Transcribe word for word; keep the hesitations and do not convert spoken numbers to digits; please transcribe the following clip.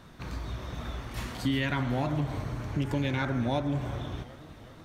que era módulo, me condenaram módulo.